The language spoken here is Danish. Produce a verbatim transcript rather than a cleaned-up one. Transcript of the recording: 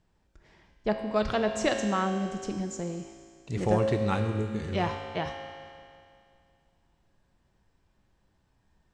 Jeg kunne godt relatere til meget med de ting, han sagde. I forhold til den egen ulykke? Eller? Ja, ja.